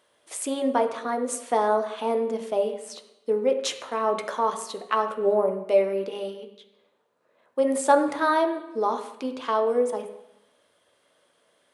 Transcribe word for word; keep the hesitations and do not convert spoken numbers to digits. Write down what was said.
Seen by time's fell hand effaced, the rich proud cost of outworn buried age, when sometime lofty towers I